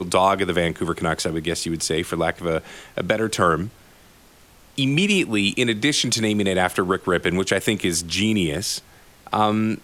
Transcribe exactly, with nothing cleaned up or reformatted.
dog of the Vancouver Canucks, I would guess you would say, for lack of a, a better term, immediately, in addition to naming it after Rick Rippon, which I think is genius, um,